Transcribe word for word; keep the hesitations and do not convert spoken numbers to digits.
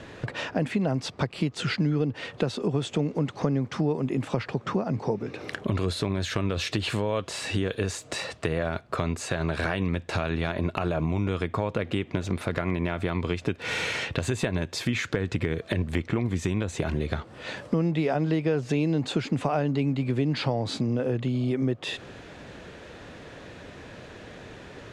ein Finanzpaket zu schnüren, das Rüstung und Konjunktur und Infrastruktur ankurbelt. Und Rüstung ist schon das Stichwort. Hier ist der Konzern Rheinmetall ja in aller Munde. Rekordergebnis im vergangenen Jahr. Wir haben berichtet, das ist ja eine zwiespältige Entwicklung. Wie sehen das die Anleger? Nun, die Anleger sehen inzwischen vor allen Dingen die Gewinnchancen, die mit